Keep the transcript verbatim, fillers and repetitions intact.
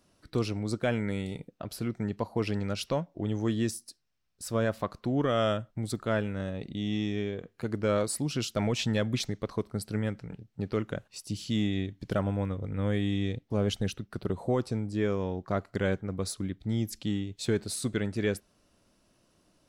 тоже музыкальный, абсолютно не похожий ни на что. У него есть своя фактура музыкальная, и когда слушаешь, там очень необычный подход к инструментам. Не только стихи Петра Мамонова, но и клавишные штуки, которые Хотин делал, как играет на басу Лепницкий. Все это супер интересно.